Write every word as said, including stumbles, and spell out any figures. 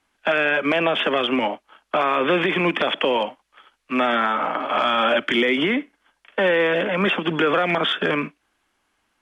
ε, με ένα σεβασμό. Α, δεν δείχνει ούτε αυτό να α, επιλέγει. Ε, εμείς από την πλευρά μας ε,